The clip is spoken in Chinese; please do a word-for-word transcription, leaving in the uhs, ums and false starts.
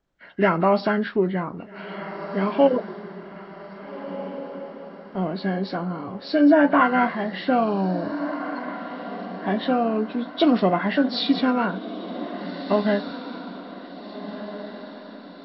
两到三处这样的。然后，嗯，我现在想想，现在大概还剩，还剩就这么说吧，还剩七千万。OK。